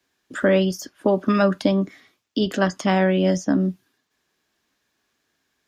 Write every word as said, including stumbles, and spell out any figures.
praised for promoting egalitarianism.